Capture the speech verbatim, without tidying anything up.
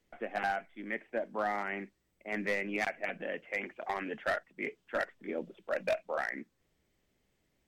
to have to mix that brine, and then you have to have the tanks on the truck to be trucks to be able to spread that brine.